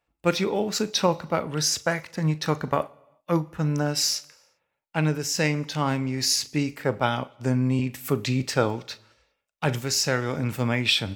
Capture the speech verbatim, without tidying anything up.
but you also talk about respect and you talk about openness, and at the same time you speak about the need for detailed adversarial information.